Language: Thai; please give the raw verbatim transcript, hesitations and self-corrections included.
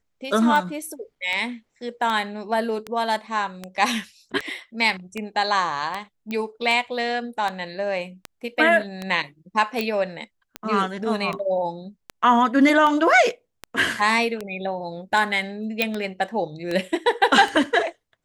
ที่ชอเออฮะบที่สุดนะคือตอนวรุธวรธรรมกับแหม่มจินตลายุคแรกเริ่มตอนนั้นเลยที่เป็ไม่นหนังภาพยนตร์น่ะอ๋ออยู่นึกออกดูในโรงอ๋อดูในโรงด้วย ใช่ดูในโรงตอนนั้นยังเรียนประถมอยู่เลย